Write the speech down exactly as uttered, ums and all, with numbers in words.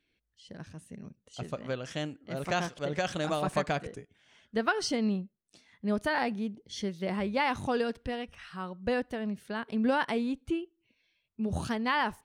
של החסינות. ולכן, ועל כך נאמר הפקקתי. דבר שני, אני רוצה להגיד שזה היה יכול להיות פרק הרבה יותר נפלא, אם לא הייתי מוכנה